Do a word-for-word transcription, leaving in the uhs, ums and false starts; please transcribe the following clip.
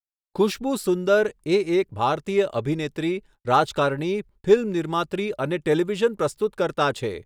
ખુશ્બુ સુંદર એ એક ભારતીય અભિનેત્રી, રાજકારણી, ફિલ્મ નિર્માત્રી અને ટેલિવિઝન પ્રસ્તુતકર્તા છે.